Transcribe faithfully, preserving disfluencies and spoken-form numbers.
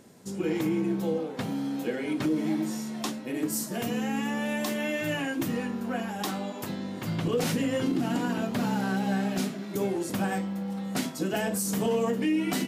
Wait anymore, there ain't no use in it standing round. But then my mind goes back to that stormy